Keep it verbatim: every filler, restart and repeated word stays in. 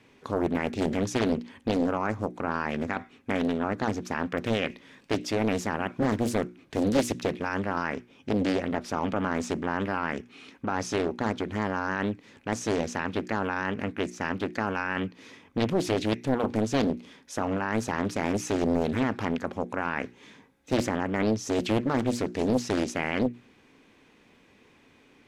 โควิด สิบเก้า ทั้งสิ้นหนึ่งร้อยหกรายนะครับในหนึ่งร้อยเก้าสิบสามประเทศติดเชื้อในสหรัฐมากที่สุดถึงยี่สิบเจ็ดล้านรายอินเดียอันดับสองประมาณสิบล้านรายบราซิล เก้าจุดห้าล้านรัสเซีย สามจุดเก้าล้านอังกฤษ สามจุดเก้าล้านมีผู้เสียชีวิตทั่วโลกทั้งสิ้น สองล้านสามแสนสี่หมื่นห้าพันหกรายที่สหรัฐนั้นเสียชีวิตมากที่สุดถึง สี่แสน